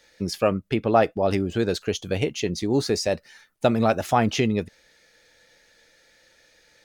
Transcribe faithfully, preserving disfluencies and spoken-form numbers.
from people like, while he was with us, Christopher Hitchens, who also said something like the fine tuning of